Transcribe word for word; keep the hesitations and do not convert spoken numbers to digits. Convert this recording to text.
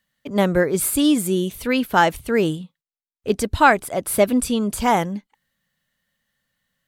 number is C Z three five three. It departs at seventeen ten.